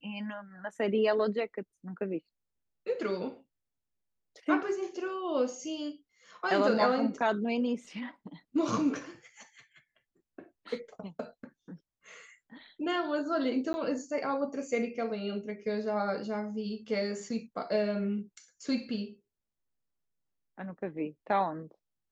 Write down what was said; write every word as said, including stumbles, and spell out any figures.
e no, na série Yellow Jacket, nunca viste? Entrou? Sim. Ah, pois entrou, sim. Olha, ela então, morre ela um ent... bocado no início. Morre um bocado. Não, mas olha, então há outra série que ela entra que eu já, já vi, que é Sweet, um, Sweet Pea. Eu nunca vi. Está onde?